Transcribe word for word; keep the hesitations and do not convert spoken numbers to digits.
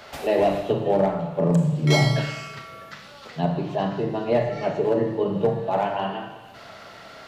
lewat seorang perempuan. Nabi sampai mangya ngasih urip untuk para anak